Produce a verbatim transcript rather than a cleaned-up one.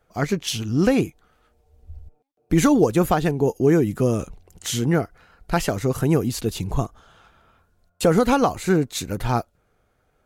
而是指类。比如说我就发现过，我有一个侄女，她小时候很有意思的情况。小时候她老是指着她